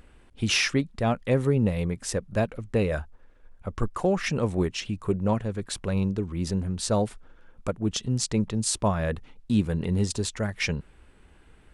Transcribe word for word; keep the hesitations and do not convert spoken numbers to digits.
He shrieked out every name except that of Dea, a precaution of which he could not have explained the reason himself, but which instinct inspired even in his distraction.